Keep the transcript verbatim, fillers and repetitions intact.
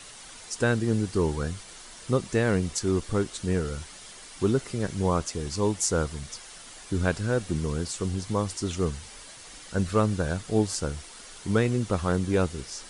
Standing in the doorway, not daring to approach nearer, were looking at Noirtier's old servant, who had heard the noise from his master's room, and Rambert also, remaining behind the others,